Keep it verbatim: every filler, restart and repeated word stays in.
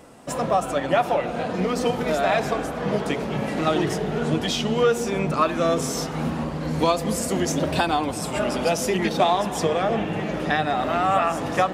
Dann passt es eigentlich. Ja, voll. Nur so bin ich nice, sonst mutig. Dann habe ich nichts. Und die Schuhe sind Adidas. Boah, das musstest du wissen. Ich habe keine Ahnung, was das für Schuhe sind. Das sind die Bounce, oder? Keine Ahnung. Ah, ich glaub,